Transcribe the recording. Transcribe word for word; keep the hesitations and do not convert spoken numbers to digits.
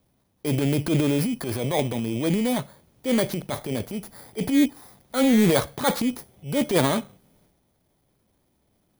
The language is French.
et de méthodologie que j'aborde dans mes webinaires, thématique par thématique, et puis un univers pratique de terrain